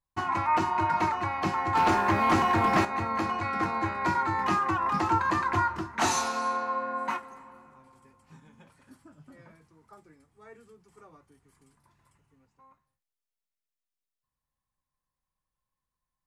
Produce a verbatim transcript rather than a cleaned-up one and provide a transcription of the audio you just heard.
カントリーのワイルドウッドフラワーという曲やってみました。